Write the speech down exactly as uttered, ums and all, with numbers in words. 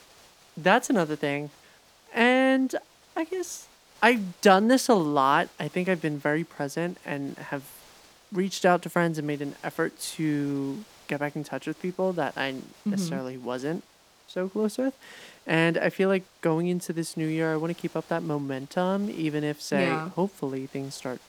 That's another thing. And I guess I've done this a lot. I think I've been very present and have reached out to friends and made an effort to get back in touch with people that I mm-hmm. necessarily wasn't so close with. And I feel like going into this new year, I want to keep up that momentum, even if, say, yeah. hopefully things start